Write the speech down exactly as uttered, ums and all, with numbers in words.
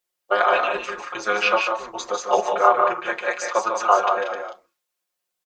Bei einheitlichen Fluggesellschaften muss das Aufgabegepäck extra bezahlt werden.